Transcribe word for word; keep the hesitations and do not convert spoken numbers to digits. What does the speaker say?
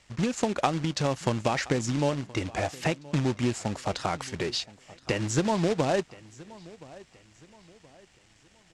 Mobilfunkanbieter von Waschbär Simon den perfekten Mobilfunkvertrag für dich. Denn Simon Mobile